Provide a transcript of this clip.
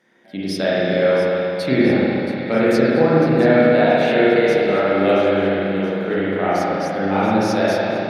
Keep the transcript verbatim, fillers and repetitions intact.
you decide to go to them. But it's important to note that showcases are a leisure and recruiting process. They're not a necessity.